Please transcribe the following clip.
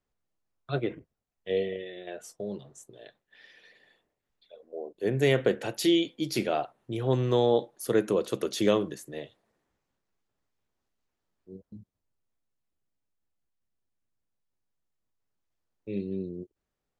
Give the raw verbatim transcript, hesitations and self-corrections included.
影、えー、そうなんですね。もう全然やっぱり立ち位置が日本のそれとはちょっと違うんですね。うんうんうん。